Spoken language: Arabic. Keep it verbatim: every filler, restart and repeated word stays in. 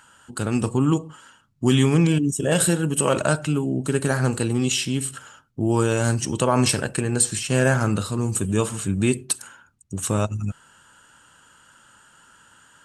والكلام ده كله. واليومين اللي في الاخر بتوع الاكل وكده كده احنا مكلمين الشيف، وهنش... وطبعا مش هنأكل الناس في الشارع، هندخلهم في الضيافة في البيت. ف